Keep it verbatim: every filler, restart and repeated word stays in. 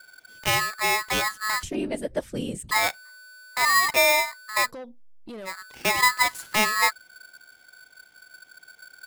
Make sure you visit the fleas. You know.